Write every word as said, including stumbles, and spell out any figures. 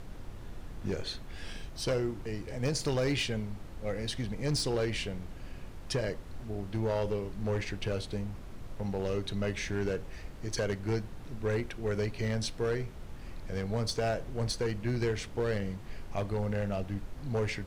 Yes. So a, an installation, or excuse me, insulation tech will do all the moisture testing from below to make sure that it's at a good rate where they can spray. And then once that, once they do their spraying, I'll go in there and I'll do moisture